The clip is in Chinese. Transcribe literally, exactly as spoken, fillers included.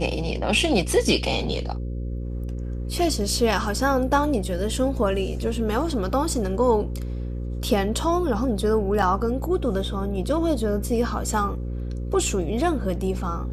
给你的，是你自己给你的。确实是，好像当你觉得生活里就是没有什么东西能够填充，然后你觉得无聊跟孤独的时候，你就会觉得自己好像不属于任何地方，